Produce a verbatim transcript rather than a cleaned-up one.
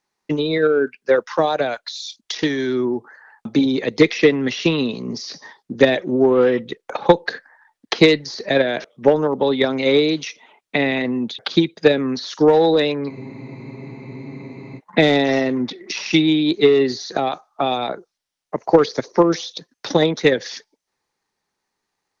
engineered their products to be addiction machines that would hook kids at a vulnerable young age and keep them scrolling. And she is, uh, uh, of course, the first plaintiff